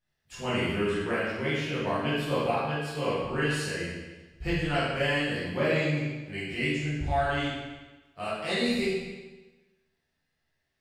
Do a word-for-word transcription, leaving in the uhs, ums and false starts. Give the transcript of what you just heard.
twenty, there was a graduation, a bar mitzvah, a bat mitzvah, a bris, a pinyanat ben, a wedding, an engagement party, uh, anything